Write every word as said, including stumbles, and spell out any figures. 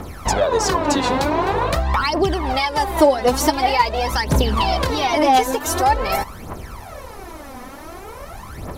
about this competition. I would have never thought of some of the ideas I've seen here. Yeah, they're just extraordinary.